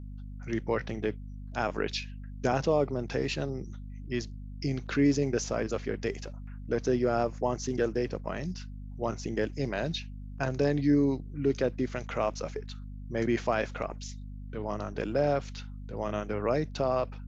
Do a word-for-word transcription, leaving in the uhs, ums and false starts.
reporting the average. Data augmentation is increasing the size of your data. Let's say you have one single data point, one single image, and then you look at different crops of it, maybe five crops. The one on the left, the one on the right top,